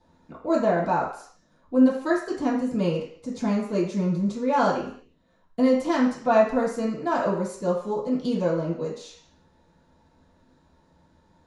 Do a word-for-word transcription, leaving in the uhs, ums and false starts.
or thereabouts, when the first attempt is made to translate dreams into reality, an attempt by a person not over skillful in either language.